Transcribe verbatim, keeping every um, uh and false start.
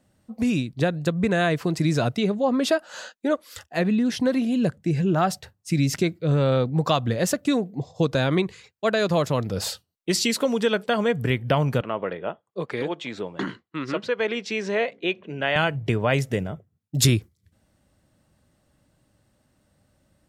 भी जब जब भी नया आईफोन सीरीज आती है वो हमेशा यू नो एवोल्यूशनरी ही लगती है लास्ट सीरीज के uh, मुकाबले. ऐसा क्यों होता है? I mean what are your thoughts on this? इस चीज को मुझे लगता है हमें ब्रेक डाउन करना पड़ेगा okay. दो चीजों में. सबसे पहली चीज है एक नया डिवाइस देना. जी